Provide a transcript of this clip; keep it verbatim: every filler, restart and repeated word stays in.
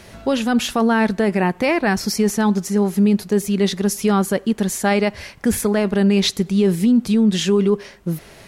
Hoje vamos falar da Grater, a Associação de Desenvolvimento das Ilhas Graciosa e Terceira, que celebra neste dia vinte e um de julho